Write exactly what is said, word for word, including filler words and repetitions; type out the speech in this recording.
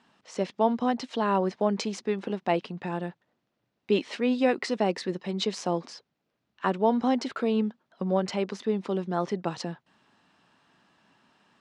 Sift one pint of flour with one teaspoonful of baking powder. Beat three yolks of eggs with a pinch of salt. Add one pint of cream and one tablespoonful of melted butter.